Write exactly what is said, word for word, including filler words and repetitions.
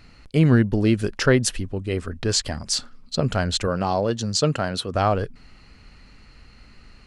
Amory believed that tradespeople gave her discounts, sometimes to her knowledge and sometimes without it.